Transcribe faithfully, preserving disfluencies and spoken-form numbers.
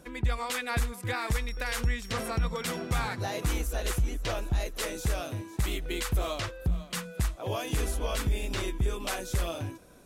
Me down when I lose God. When the time reach, but I no go look back. Like this, I dey sleep on high tension. Be big talk. I want use one minute build mansion.